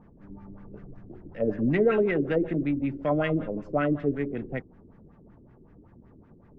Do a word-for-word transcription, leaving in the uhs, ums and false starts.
as nearly as they can be defined on scientific and technical